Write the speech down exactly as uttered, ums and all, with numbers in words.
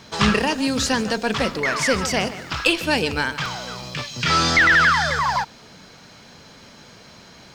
Ràdio Santa Perpètua, cent set F M.